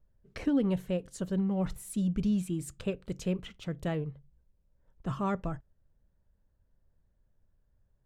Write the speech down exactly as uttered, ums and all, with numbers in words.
Cooling effects of the North Sea breezes kept the temperature down. The harbour